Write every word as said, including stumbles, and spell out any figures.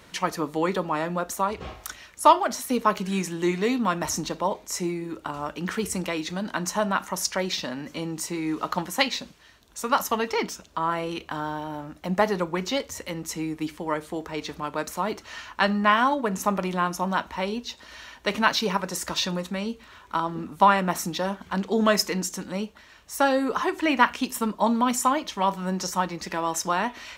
try to avoid on my own website. So I want to see if I could use Lulu, my messenger bot, to uh, increase engagement and turn that frustration into a conversation. So that's what I did. I um, embedded a widget into the four oh four page of my website, and now when somebody lands on that page, they can actually have a discussion with me um, via Messenger and almost instantly. So hopefully that keeps them on my site rather than deciding to go elsewhere.